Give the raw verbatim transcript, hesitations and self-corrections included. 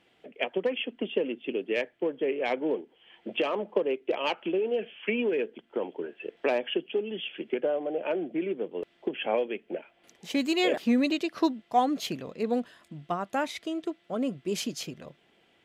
এতটাই শক্তিশালী ছিল যে এক পর্যায়ে আগুন জাম্প করে একটি আট লেনের ফ্রিওয়ে অতিক্রম করেছে, প্রায় একশো চল্লিশ ফিট। এটা মানে আনবিলিভেবল, খুব স্বাভাবিক না। সেদিনের হিউমিডিটি খুব কম ছিল এবং বাতাস কিন্তু অনেক বেশি ছিল।